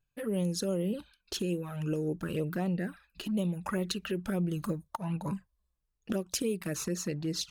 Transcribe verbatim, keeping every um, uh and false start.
Rwenzori tye i wang lobo pa Uganda ki Democratic Republic of Congo dok tye i Kasese District.